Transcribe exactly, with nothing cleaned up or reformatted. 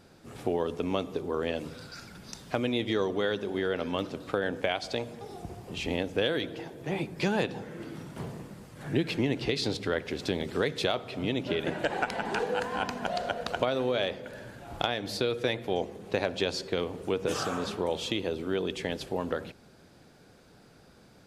for the month that we're in. How many of you are aware that we are in a month of prayer and fasting? Raise your hands. There you go. Very good. Our new communications director is doing a great job communicating. By the way, I am so thankful to have Jessica with us in this role. She has really transformed our community.